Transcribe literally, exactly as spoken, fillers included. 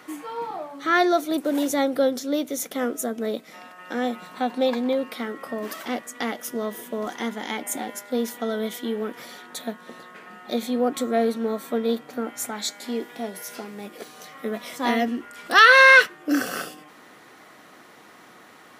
Hi lovely bunnies, I'm going to leave this account sadly. I have made a new account called X X Love Forever X X. Please follow if you want to if you want to rouse more funny slash cute posts from me. Anyway, um, ah!